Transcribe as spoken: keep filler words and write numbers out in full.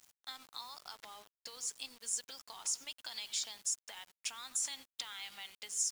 I'm all about those invisible cosmic connections that transcend time and dis-